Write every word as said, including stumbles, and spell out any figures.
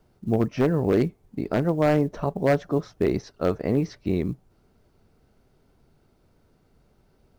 More generally, the underlying topological space of any scheme